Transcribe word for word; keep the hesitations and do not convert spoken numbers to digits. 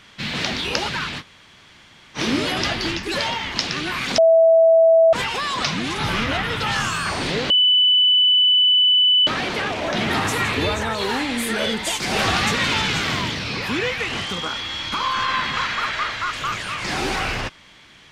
プレゼントだ。